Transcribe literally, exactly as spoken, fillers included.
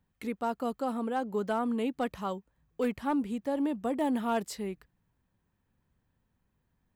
कृपा क के हमरा गोदाम नहि पठाउ। ओहिठाम भीतर में बड्ड अन्हार छैक।